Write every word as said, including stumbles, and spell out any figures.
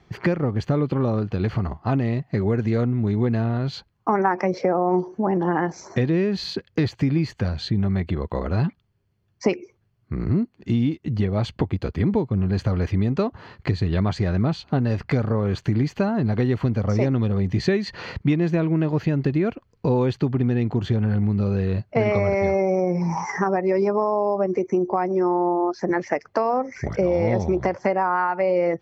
Ezquerro, que está al otro lado del teléfono. Ane, eguerdion, muy buenas. Hola, Kaixo, buenas. Eres estilista, si no me equivoco, ¿verdad? Sí. Mm-hmm. Y llevas poquito tiempo con el establecimiento, que se llama así además, Ane Ezquerro Estilista, en la calle Fuenterrabía, sí. número veintiséis. ¿Vienes de algún negocio anterior o es tu primera incursión en el mundo de, del eh, comercio? A ver, yo llevo veinticinco años en el sector, bueno. eh, es mi tercera vez